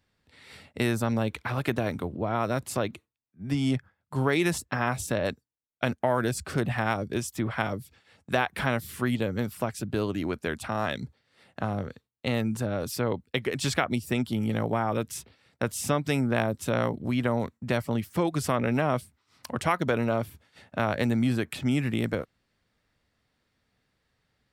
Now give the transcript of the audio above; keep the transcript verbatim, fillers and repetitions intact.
is I'm like, I look at that and go, wow, that's like the greatest asset an artist could have is to have that kind of freedom and flexibility with their time. Uh, and uh, so it, it just got me thinking, you know, wow, that's that's something that uh, we don't definitely focus on enough or talk about enough uh, in the music community about